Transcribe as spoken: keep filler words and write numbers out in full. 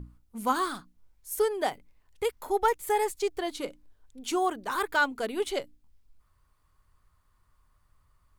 વાહ, સુંદર! તે ખૂબ જ સરસ ચિત્ર છે. જોરદાર કામ કર્યું છે.